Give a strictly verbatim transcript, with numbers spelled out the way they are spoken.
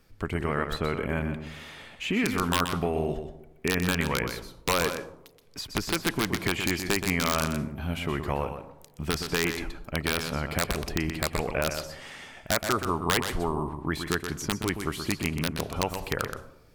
particular episode, and she is remarkable in many ways, but specifically because she's taking on, how should we call it, the state, I guess, uh, capital T, capital S, after her rights were restricted simply for seeking mental health care.